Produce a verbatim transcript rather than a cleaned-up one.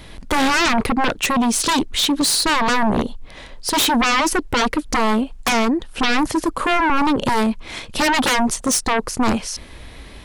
Diane could not truly sleep, she was so lonely. So she rose at break of day, and, flying through the cool morning air, came again to the stork's nest.